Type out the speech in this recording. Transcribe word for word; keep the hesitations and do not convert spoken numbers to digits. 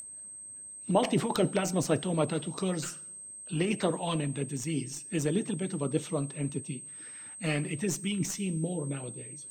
Multifocal plasmacytoma that occurs later on in the disease is a little bit of a different entity, and it is being seen more nowadays.